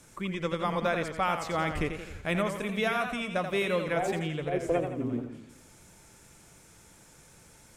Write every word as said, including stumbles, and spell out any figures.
quindi dovevamo dare spazio anche ai nostri inviati. Davvero grazie mille per essere con noi.